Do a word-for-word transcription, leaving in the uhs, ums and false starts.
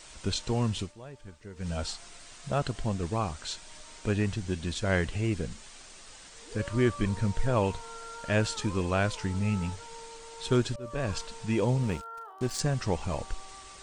The storms of life have driven us, not upon the rocks, but into the desired haven, that we have been compelled, as to the last remaining, so to the best, the only, the central help,